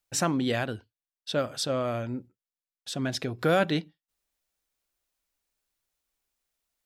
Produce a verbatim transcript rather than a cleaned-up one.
sammen med hjertet. Så, så, så man skal jo gøre det,